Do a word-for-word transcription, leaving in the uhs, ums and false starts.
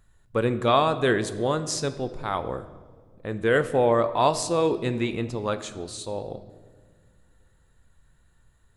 But in God there is one simple power, and therefore also in the intellectual soul.